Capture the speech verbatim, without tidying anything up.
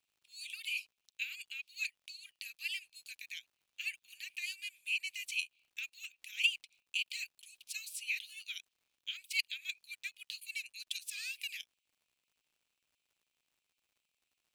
ᱯᱳᱭᱞᱳ ᱨᱮ ᱟᱢ ᱟᱵᱚᱣᱟᱜ ᱴᱩᱨ ᱰᱟᱵᱚᱞᱮᱢ ᱵᱩᱠ ᱟᱠᱟᱫᱟ ᱟᱨ ᱚᱱᱟ ᱛᱟᱭᱚᱢᱮᱢ ᱢᱮᱱ ᱮᱫᱟ ᱡᱮ ᱟᱵᱚᱣᱟᱜ ᱜᱟᱭᱤᱰ ᱮᱴᱟᱜ ᱜᱨᱩᱯ ᱥᱟᱶ ᱥᱮᱭᱟᱨ ᱦᱩᱭᱩᱜᱼᱟ᱾ ᱟᱢ ᱪᱮᱫ ᱟᱢᱟᱜ ᱜᱚᱴᱟ ᱵᱩᱴᱟᱹ ᱠᱷᱚᱱᱮᱢ ᱚᱪᱚᱜ ᱥᱟᱦᱟ ᱟᱠᱟᱱᱟ?